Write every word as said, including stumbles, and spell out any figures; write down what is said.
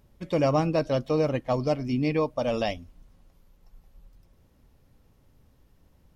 Con esto la banda trató de recaudar dinero para Lane.